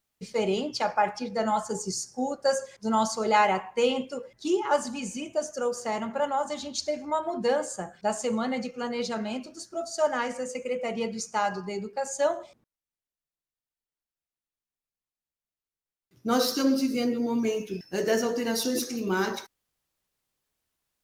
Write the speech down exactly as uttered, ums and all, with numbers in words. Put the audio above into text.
diferente a partir das nossas escutas, do nosso olhar atento, que as visitas trouxeram para nós. A gente teve uma mudança da semana de planejamento dos profissionais da Secretaria do Estado da Educação. Nós estamos vivendo um momento das alterações climáticas.